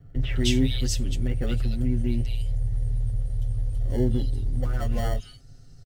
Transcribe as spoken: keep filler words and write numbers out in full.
and trees, which would make it look really old wildlife.